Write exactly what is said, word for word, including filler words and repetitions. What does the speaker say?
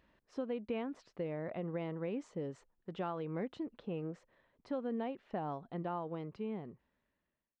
So they danced there and ran races, the jolly merchant kings, till the night fell and all went in.